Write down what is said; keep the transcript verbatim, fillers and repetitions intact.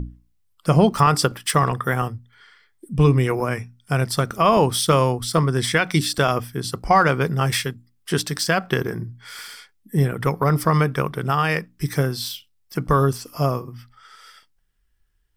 The whole concept of charnel ground blew me away. And it's like, oh, so some of this yucky stuff is a part of it, and I should just accept it and, you know, don't run from it, don't deny it, because the birth of